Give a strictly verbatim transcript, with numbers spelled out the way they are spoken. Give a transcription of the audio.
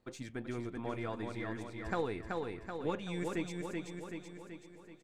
what she's been doing with the money all these years. Tell me, tell me, tell me. What do you think? What do you think?